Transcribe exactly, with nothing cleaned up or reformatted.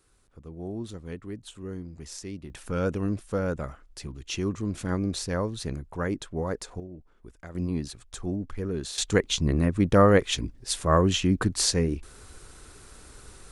for the walls of Edred's room receded further and further, till the children found themselves in a great white hall, with avenues of tall pillars stretching in every direction as far as you could see.